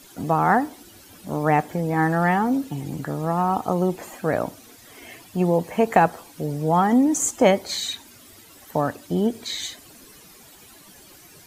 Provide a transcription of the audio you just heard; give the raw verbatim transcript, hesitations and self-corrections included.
bar, wrap your yarn around and draw a loop through. You will pick up one stitch for each